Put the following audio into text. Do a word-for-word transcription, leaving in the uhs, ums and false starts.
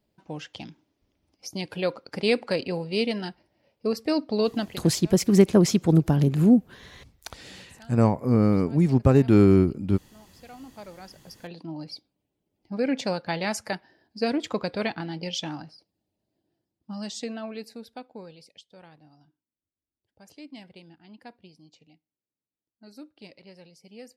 Aussi, parce que vous êtes là aussi pour nous parler de vous. Alors, euh, oui, vous parlez de... de... Малыши на улице успокоились, что радовало. В последнее время они капризничали. Но зубки резались резво